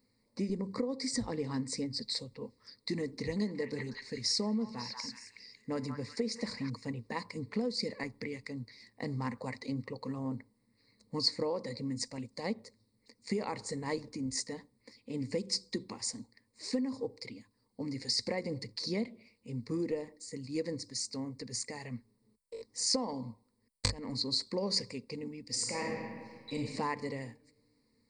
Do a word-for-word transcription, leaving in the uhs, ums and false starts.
Die Demokratiese Alliansie in Sesotho doen 'n dringende beroep vir die samewerking na die bevestiging van die back-and-closure uitbreking in Markwart en Klokkelaan. Ons vra dat die munisipaliteit, veeartsenydienste en wetstoepassing vinnig optree om die verspreiding te keer en boere se lewensbestaan te beskerm. Saam kan ons ons plaaslike ekonomie beskerm en verdere